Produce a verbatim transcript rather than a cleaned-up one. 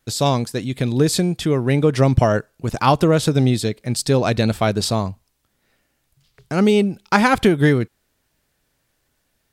the songs that you can listen to a Ringo drum part without the rest of the music and still identify the song. And I mean, I have to agree with